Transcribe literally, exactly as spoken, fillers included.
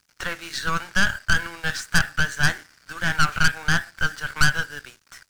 Trebisonda en un estat vassall durant el regnat del germà de David.